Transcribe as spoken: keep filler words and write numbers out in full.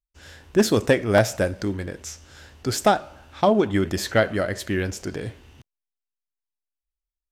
This will take less than two minutes. To start, how would you describe your experience today?